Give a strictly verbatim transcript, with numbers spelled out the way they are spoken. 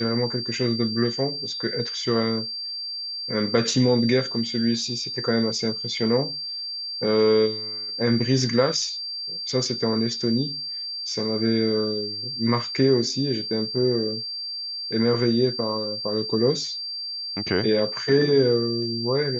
vraiment quelque chose de bluffant parce que être sur un, un bâtiment de guerre comme celui-ci, c'était quand même assez impressionnant. Euh, un brise-glace, ça c'était en Estonie, ça m'avait euh, marqué aussi et j'étais un peu euh, émerveillé par, par le colosse. Ok. Et après, euh, ouais,